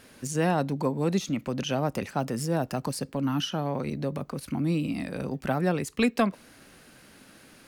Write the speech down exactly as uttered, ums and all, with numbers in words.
zea, dugogodišnji podržavatelj ha de zea, tako se ponašao i doba kad smo mi upravljali Splitom.